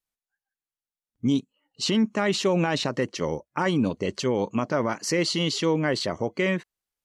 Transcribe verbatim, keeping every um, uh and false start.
に、身体障害者手帳、愛の手帳または精神障害者保健